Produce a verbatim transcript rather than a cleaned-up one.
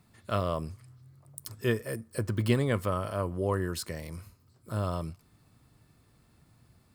Um, it, at, at the beginning of a, a Warriors game, um,